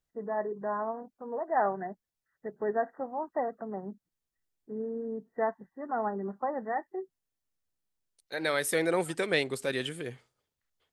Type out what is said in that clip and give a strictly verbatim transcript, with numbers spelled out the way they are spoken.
que daria dá um filme legal, né? Depois acho que eu vou ver também. E já assistiu? Não, ainda não foi o Jack? É, não, esse eu ainda não vi também, gostaria de ver.